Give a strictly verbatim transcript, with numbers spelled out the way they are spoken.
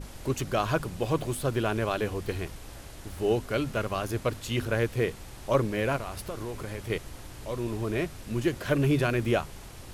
کچھ گاہک بہت غصہ دلانے والے ہوتے ہیں۔ وہ کل دروازے پر چیخ رہے تھے اور میرا راستہ روک رہے تھے اور انہوں نے مجھے گھر نہیں جانے دیا۔